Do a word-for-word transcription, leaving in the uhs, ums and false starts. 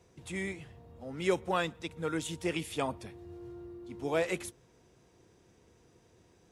Les Tues ont mis au point une technologie terrifiante qui pourrait exp...